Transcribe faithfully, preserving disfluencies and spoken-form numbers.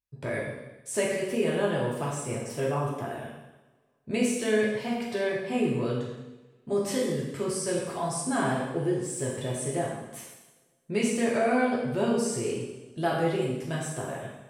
sekreterare och fastighetsförvaltare. mister Hector Haywood, motivpusselkonstnär och vicepresident. mister Earl Vosey, labyrintmästare.